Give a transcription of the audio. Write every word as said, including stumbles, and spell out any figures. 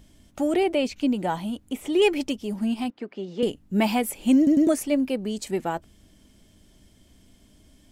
पूरे देश की निगाहें इसलिए भी टिकी हुई हैं क्योंकि ये महज हिंदू मुस्लिम के बीच विवाद